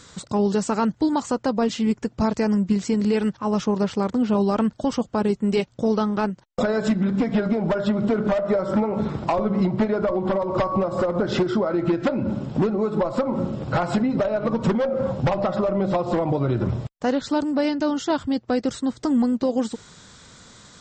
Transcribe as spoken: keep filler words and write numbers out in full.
Тосқауыл жасаған. Бұл мақсатта большевиктік партияның белсенділерін алашордашылардың жауларын қолшоқпар ретінде қолданған. Саяси билікке келген большевиктер партиясының алып империяда ұлтаралық қатынастарды шешу әрекетін мен өз басым кәсіби даярлығы төмен балташылармен салыстырған болар едім. Тарихшылардың баяндауынша Ахмет Байтұрсыновтың мың тоғыз жүз